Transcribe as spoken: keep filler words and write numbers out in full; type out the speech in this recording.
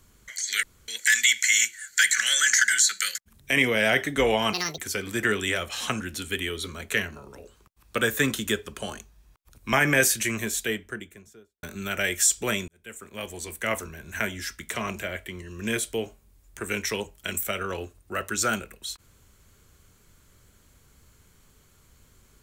Liberal, N D P, they can all introduce a bill. Anyway, I could go on because I literally have hundreds of videos in my camera roll. But I think you get the point. My messaging has stayed pretty consistent in that I explain the different levels of government and how you should be contacting your municipal, provincial, and federal representatives.